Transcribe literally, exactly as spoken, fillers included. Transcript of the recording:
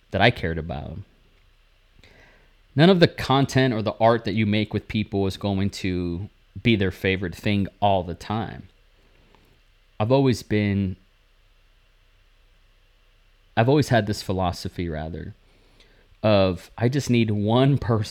that I cared about. None of the content or the art that you make with people is going to be their favorite thing all the time. I've always been, I've always had this philosophy rather, of I just need one person